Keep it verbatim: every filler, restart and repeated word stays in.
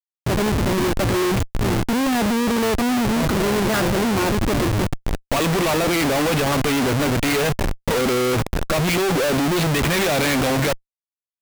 पालपुर लाला का ये गाँव है जहाँ पे ये घटना घटी है और काफी लोग दूर से देखने भी आ रहे हैं गाँव के